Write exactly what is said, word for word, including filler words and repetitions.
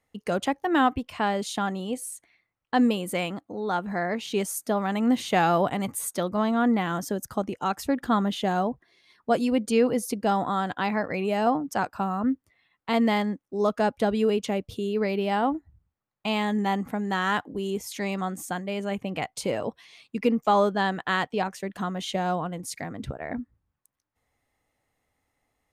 Go check them out because Shawnice, amazing, love her. She is still running the show, and it's still going on now. So it's called the Oxford Comma Show. What you would do is to go on i heart radio dot com and then look up W H I P radio. And then from that, we stream on Sundays, I think, at two. You can follow them at the Oxford Comma Show on Instagram and Twitter.